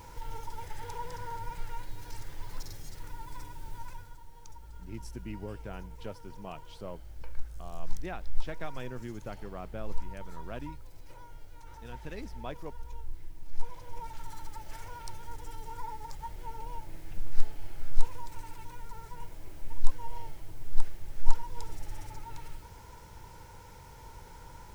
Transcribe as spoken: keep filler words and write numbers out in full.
Needs to be worked on just as much. So, um, yeah, check out my interview with Doctor Rob Bell if you haven't already. And on today's micro...